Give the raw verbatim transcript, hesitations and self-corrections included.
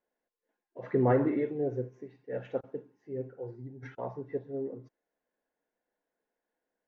Auf Gemeindeebene setzt sich der Stadtbezirk aus sieben Straßenvierteln und